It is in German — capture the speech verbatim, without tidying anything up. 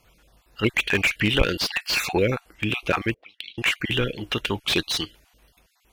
Rückt ein Spieler ans Netz vor, will er damit den Gegenspieler unter Druck setzen.